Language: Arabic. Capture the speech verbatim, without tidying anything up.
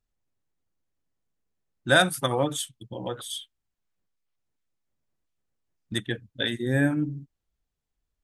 لا، ما تتعوضش ما تتعوضش. دي كانت ايام.